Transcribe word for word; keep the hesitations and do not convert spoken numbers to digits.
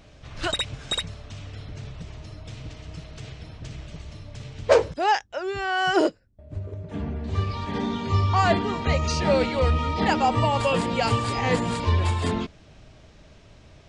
I will make sure you're never bothered again.